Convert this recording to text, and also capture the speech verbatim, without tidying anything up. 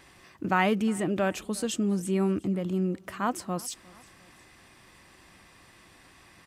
weil diese im Deutsch-Russischen Museum in Berlin-Karlshorst